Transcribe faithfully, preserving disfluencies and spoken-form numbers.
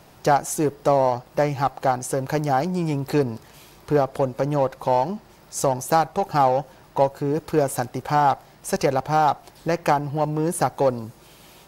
จะสืบต่อได้หับการเสริมขยายยิ่งขึ้นเพื่อผลประโยชน์ของสองชาติพวกเขาก็คือเพื่อสันติภาพเสถียรภาพและการร่วมมือสากล